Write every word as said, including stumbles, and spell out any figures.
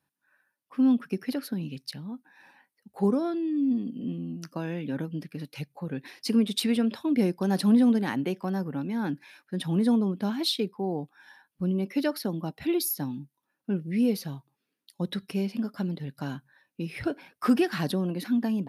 그러면 그게 쾌적성이겠죠. 고런 음 걸 여러분들께서 데코를 지금 이제 집이 좀 텅 비어 있거나 정리정돈이 안 돼 있거나 그러면 우선 정리정돈부터 하시고 본인의 쾌적성과 편리성을 위해서 어떻게 생각하면 될까? 이 효 그게 가져오는 게 상당히